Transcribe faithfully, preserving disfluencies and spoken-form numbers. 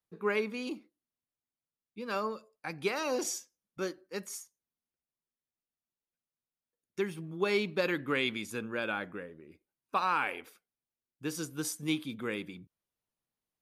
gravy, you know, I guess, but it's, there's way better gravies than red eye gravy. Five. This is the sneaky gravy.